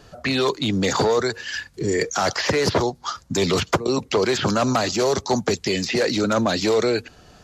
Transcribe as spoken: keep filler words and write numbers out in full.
rápido y mejor eh, acceso de los productores, una mayor competencia y una mayor